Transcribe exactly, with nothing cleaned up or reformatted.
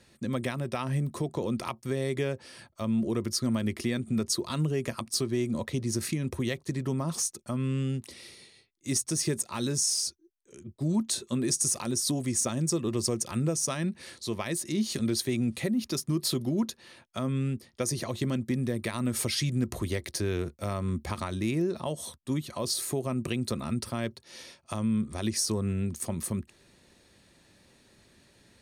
immer gerne dahin gucke und abwäge ähm, oder beziehungsweise meine Klienten dazu anrege, abzuwägen, okay, diese vielen Projekte, die du machst, ähm, ist das jetzt alles gut und ist das alles so, wie es sein soll oder soll es anders sein? So weiß ich und deswegen kenne ich das nur zu gut, ähm, dass ich auch jemand bin, der gerne verschiedene Projekte ähm, parallel auch durchaus voranbringt und antreibt, ähm, weil ich so ein vom, vom